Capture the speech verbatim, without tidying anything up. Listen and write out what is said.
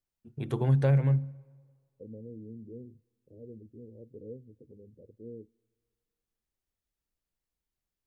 ¿Y tú cómo estás, hermano? Hermano, bien, bien. Ah, de último, por eso, te comentarte